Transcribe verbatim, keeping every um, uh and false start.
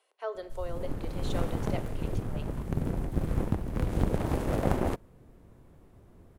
Heldenfoyle lifted his shoulders deprecatingly.